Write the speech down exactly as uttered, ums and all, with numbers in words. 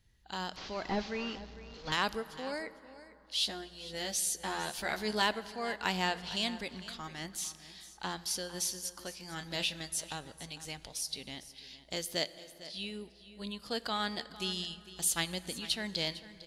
Uh, for every lab report, showing you this, uh, for every lab report I have handwritten comments. Um, so this is clicking on measurements of an example student, is that you, when you click on the assignment that you turned in,